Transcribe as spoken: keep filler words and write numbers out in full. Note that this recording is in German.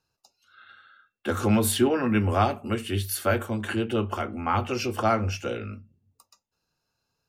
Der Kommission und dem Rat möchte ich zwei konkrete, pragmatische Fragen stellen.